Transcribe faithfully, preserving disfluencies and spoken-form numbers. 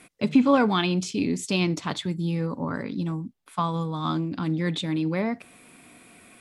If people are wanting to stay in touch with you or, you know, follow along on your journey, where